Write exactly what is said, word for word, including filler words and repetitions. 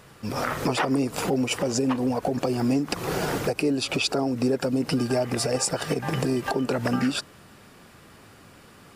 Nós também fomos fazendo um acompanhamento daqueles que estão diretamente ligados a essa rede de contrabandistas.